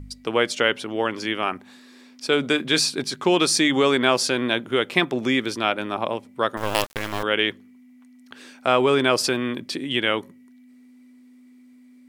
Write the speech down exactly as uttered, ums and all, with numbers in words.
the White Stripes and Warren Zevon. So the, just it's cool to see Willie Nelson, who I can't believe is not in the Hall, Rock and Roll Hall of Fame already. Uh, Willie Nelson, t- you know,